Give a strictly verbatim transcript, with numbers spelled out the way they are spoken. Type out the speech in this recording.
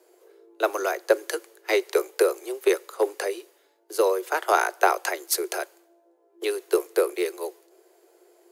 là một loại tâm thức hay tưởng tượng những việc không thấy rồi phát họa tạo thành sự thật, như tưởng tượng địa ngục.